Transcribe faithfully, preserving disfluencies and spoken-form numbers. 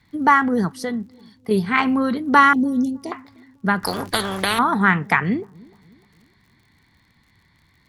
ba mươi học sinh thì hai mươi đến ba mươi nhân cách, và cũng từng đó hoàn cảnh